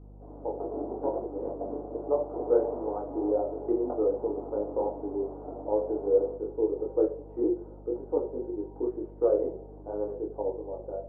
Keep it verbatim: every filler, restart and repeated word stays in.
It's not compression like the, uh, the fittings where it sort of clamps onto the, onto the, the sort of the flexi tube, but this one simply just pushes straight in and then it just holds it like that.